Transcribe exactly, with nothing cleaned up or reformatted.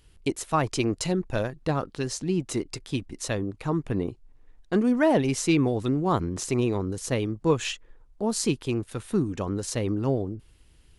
Its fighting temper doubtless leads it to keep its own company, and we rarely see more than one singing on the same bush or seeking for food on the same lawn.